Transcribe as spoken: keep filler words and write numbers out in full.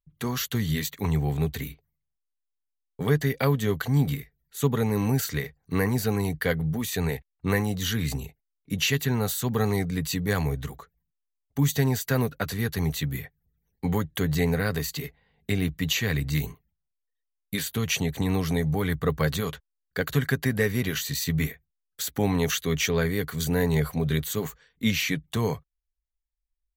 то, что есть у него внутри. В этой аудиокниге собраны мысли, нанизанные как бусины на нить жизни и тщательно собранные для тебя, мой друг. Пусть они станут ответами тебе, будь то день радости или печали день. Источник ненужной боли пропадет, как только ты доверишься себе, вспомнив, что человек в знаниях мудрецов ищет то,